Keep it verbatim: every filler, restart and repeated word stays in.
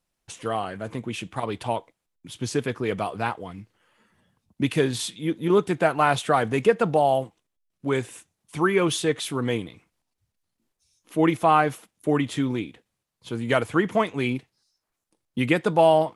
drive. I think we should probably talk specifically about that one, because you, you looked at that last drive. They get the ball with three oh six remaining, forty-five forty-two lead. So you got a three-point lead. You get the ball